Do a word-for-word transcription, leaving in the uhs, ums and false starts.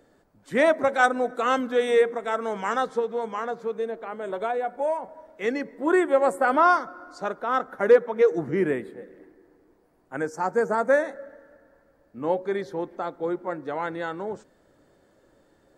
જે પ્રકારનું કામ જોઈએ એ પ્રકારનો માણસ શોધવો, માણસ શોધીને કામે લગાવી આપો, એની પૂરી વ્યવસ્થામાં સરકાર ખડે પગે ઊભી રહે છે. અને સાથે સાથે નોકરી શોધતા કોઈ પણ જવાનિયાનું